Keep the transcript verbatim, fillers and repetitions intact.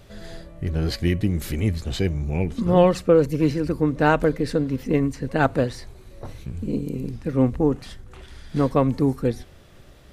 I n'has escrit infinits, no sé, molts. No? Molts, però és difícil de comptar perquè són diferents etapes i interromputs, no com tu, que